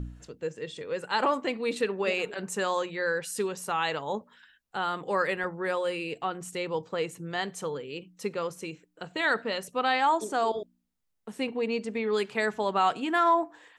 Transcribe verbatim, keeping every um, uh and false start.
That's what this issue is. I don't think we should wait yeah. until you're suicidal um, or in a really unstable place mentally to go see a therapist. But I also think we need to be really careful about, you know,